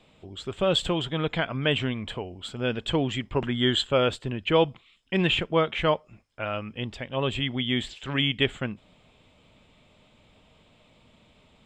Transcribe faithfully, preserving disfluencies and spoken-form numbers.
The first tools we're going to look at are measuring tools. So they're the tools you'd probably use first in a job. In the workshop, um, in technology, we use three different